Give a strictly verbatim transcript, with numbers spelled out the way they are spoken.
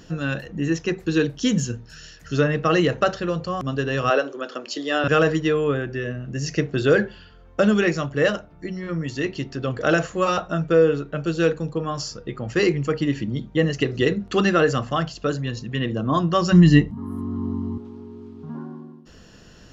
Des Escape Puzzle Kids. Je vous en ai parlé il n'y a pas très longtemps. Je demandais d'ailleurs à Alan de vous mettre un petit lien vers la vidéo des, des Escape Puzzle. Un nouvel exemplaire, Une nuit au musée, qui est donc à la fois un puzzle, un puzzle qu'on commence et qu'on fait, et qu'une fois qu'il est fini, il y a un escape game tourné vers les enfants et qui se passe bien, bien évidemment dans un musée.